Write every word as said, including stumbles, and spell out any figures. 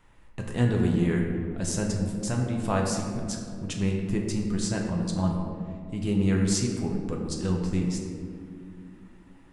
At the end of a year, I sent him seventy-five sequins, which made fifteen percent on his money. He gave me a receipt for it, but was ill-pleased.